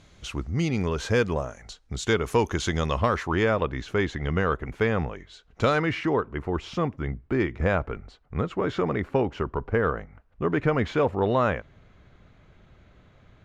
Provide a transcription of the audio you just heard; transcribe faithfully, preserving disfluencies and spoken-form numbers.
with meaningless headlines instead of focusing on the harsh realities facing American families. Time is short before something big happens, and that's why so many folks are preparing. They're becoming self-reliant.